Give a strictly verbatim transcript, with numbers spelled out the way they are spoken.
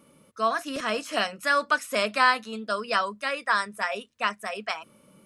嗰次喺長洲北社街見到有雞蛋仔格仔餅